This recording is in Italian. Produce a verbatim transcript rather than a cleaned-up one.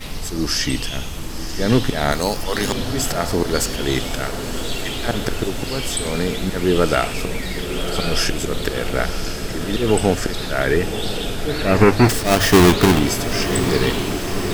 Sull'uscita, piano piano ho riconquistato quella scaletta che tante preoccupazioni mi aveva dato. Sono sceso a terra e vi devo confessare che è stato più facile del previsto scendere.